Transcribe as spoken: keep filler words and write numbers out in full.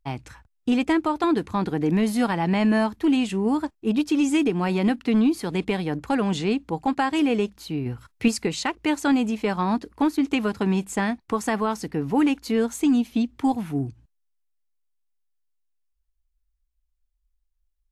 être. Il est important de prendre des mesures à la même heure tous les jours et d'utiliser des moyennes obtenues sur des périodes prolongées pour comparer les lectures. Puisque chaque personne est différente, consultez votre médecin pour savoir ce que vos lectures signifient pour vous.